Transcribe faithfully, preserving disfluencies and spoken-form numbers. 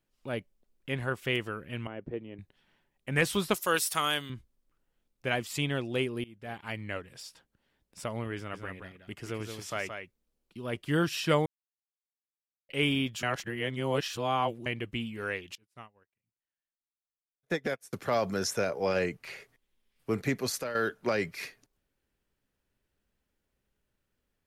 like in her favor, in my opinion. And this was the first time that I've seen her lately that I noticed. It's the only reason I bring it up, because it was just like, like, like you're showing age and you're going to beat your age. It's not working. I think that's the problem, is that like when people start like